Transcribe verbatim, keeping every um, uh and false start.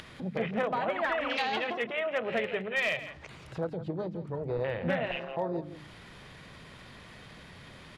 많이 아닌가요? 민영 씨 게임 잘 못하기 때문에 제가 좀 기분이 좀 그런 게 네. 어,